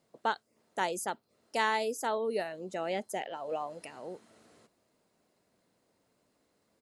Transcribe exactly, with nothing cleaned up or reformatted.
北第十街收養左一隻流浪狗